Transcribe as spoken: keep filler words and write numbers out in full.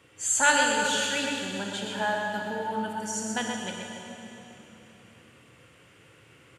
Sally was shrieking when she heard the horn of the cement mill.